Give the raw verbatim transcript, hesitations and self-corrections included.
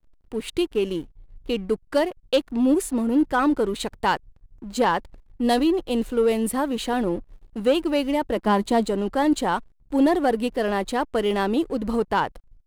पुष्टी केली की डुक्कर एक मूस म्हणून काम करू शकतात, ज्यात नवीन इन्फ्लुएंझा विषाणू वेगवेगळ्या प्रकारच्या जनुकांच्या पुनर्वर्गीकरणाच्या परिणामी उद्भवतात.